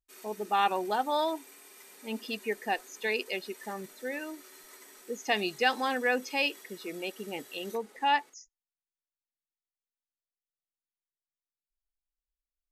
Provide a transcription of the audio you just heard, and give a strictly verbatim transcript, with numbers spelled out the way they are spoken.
Hold the bottle level and keep your cut straight as you come through. This time you don't want to rotate because you're making an angled cut.